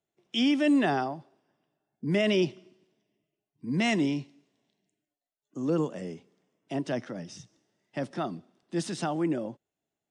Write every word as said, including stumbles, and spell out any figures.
even now, many, many, little a, antichrists have come. This is how we know